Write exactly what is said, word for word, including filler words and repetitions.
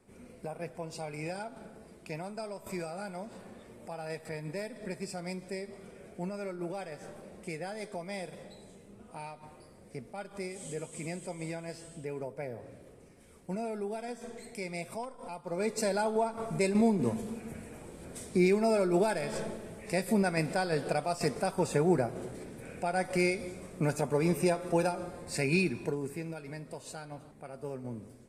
la responsabilidad que nos han dado los ciudadanos para defender precisamente uno de los lugares que da de comer a en parte de los quinientos millones de europeos. Uno de los lugares que mejor aprovecha el agua del mundo y uno de los lugares que es fundamental, el trapase Tajo Segura, para que nuestra provincia pueda seguir produciendo alimentos sanos para todo el mundo.